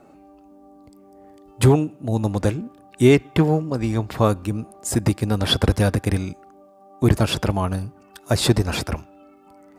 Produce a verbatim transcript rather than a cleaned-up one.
June മൂന്ന് മുതൽ ഏറ്റവും അധികം ഭാഗ്യം സിദ്ധിക്കുന്ന നക്ഷത്രജാതകരിൽ ഒരു നക്ഷത്രമാണ് അശ്വതി നക്ഷത്രം.